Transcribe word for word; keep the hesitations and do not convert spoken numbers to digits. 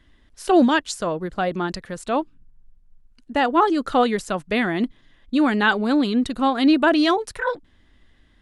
"So much so," replied Monte Cristo, "that while you call yourself baron, you are not willing to call anybody else count."